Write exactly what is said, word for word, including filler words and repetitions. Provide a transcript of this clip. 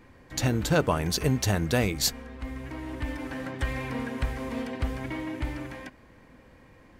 ten turbines in ten days.